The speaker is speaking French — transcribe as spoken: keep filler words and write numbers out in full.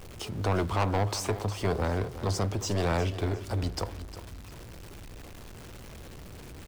dans le Brabant septentrional, dans un petit village de habitants.